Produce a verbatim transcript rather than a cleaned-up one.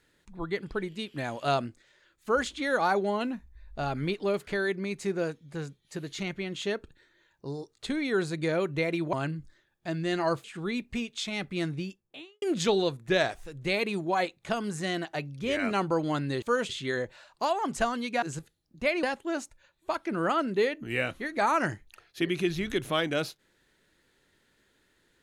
we're getting pretty deep now. Um, first year I won. Uh, Meatloaf carried me to the, the to the championship. L- two years ago, Daddy won. And then our repeat champion, the Angel of Death, Daddy White, comes in again, yeah. number one this first year. All I'm telling you guys is, if Daddy Death List, fucking run, dude. Yeah. You're a goner. See, because you could find us